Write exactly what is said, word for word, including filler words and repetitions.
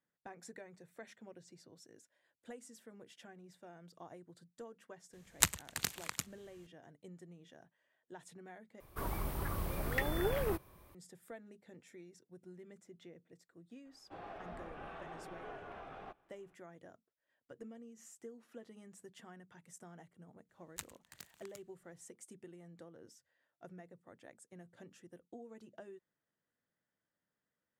Banks are going to fresh commodity sources, places from which Chinese firms are able to dodge Western trade tariffs like Malaysia and Indonesia. Latin America to friendly countries with limited geopolitical use, Angola, Venezuela. They've dried up, but the money is still flooding into the China-Pakistan Economic Corridor, a label for a sixty billion dollars of mega projects in a country that already owes